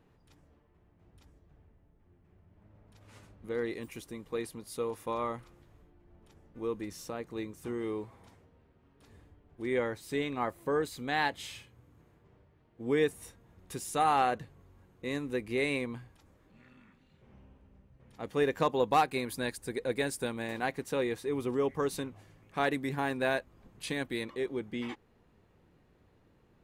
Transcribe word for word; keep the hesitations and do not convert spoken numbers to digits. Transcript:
Very interesting placement so far. We'll be cycling through. We are seeing our first match with Tassad in the game. I played a couple of bot games next to, against him, and I could tell you if it was a real person hiding behind that champion, it would be